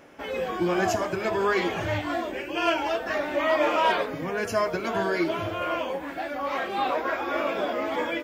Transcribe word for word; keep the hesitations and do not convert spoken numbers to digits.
We're gonna let y'all deliberate. We're gonna let y'all deliberate.